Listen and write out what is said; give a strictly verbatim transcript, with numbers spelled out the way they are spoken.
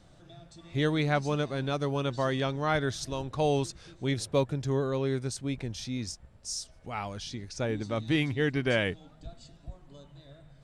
Here we have one of another one of our young riders, Sloane Coles. We've spoken to her earlier this week, and she's, wow, is she excited about being here today.